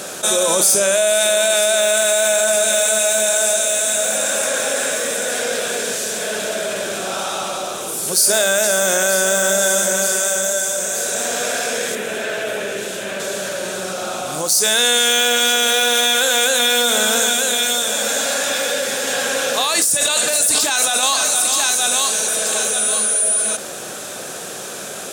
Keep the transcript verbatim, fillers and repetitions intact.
آی صدات برسه کربلا.